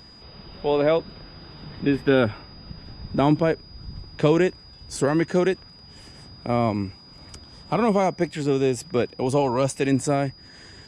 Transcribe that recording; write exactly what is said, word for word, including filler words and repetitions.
All the help. This is the downpipe, coated, ceramic coated. Um, I don't know if I have pictures of this, but it was all rusted inside.